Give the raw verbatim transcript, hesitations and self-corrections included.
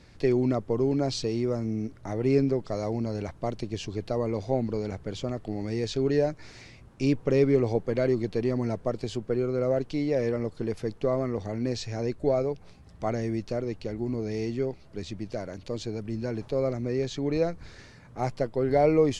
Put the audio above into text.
Una por una se iban abriendo cada una de las partes que sujetaban los hombros de las personas como medida de seguridad, y previo los operarios que teníamos en la parte superior de la barquilla eran los que le efectuaban los arneses adecuados para evitar de que alguno de ellos precipitara. Entonces de brindarle todas las medidas de seguridad hasta colgarlo y